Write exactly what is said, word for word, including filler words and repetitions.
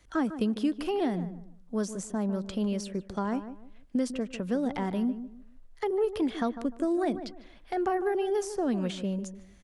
"I think you can," was the simultaneous reply, Mister Travilla adding, "and we can help with the lint, and by running the sewing machines,